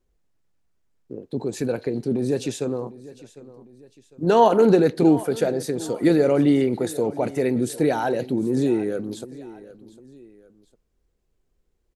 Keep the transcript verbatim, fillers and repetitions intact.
Tu considera che in Tunisia ci sono... No, non delle truffe, cioè nel senso, io ero lì in questo quartiere industriale a Tunisi, e mi sono